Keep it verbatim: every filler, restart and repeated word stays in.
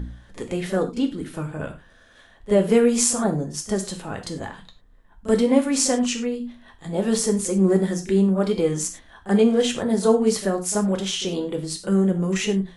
that they felt deeply for her. Their very silence testified to that. But in every century, and ever since England has been what it is, an Englishman has always felt somewhat ashamed of his own emotion